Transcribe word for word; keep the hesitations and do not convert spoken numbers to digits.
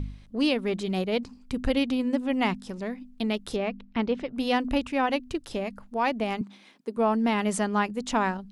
We originated, to put it in the vernacular, in a kick, and if it be unpatriotic to kick, why then, the grown man is unlike the child.